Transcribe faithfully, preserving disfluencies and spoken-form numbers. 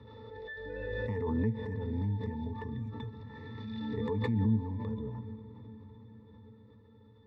Ero letteralmente ammutolito, e poiché lui non parlava,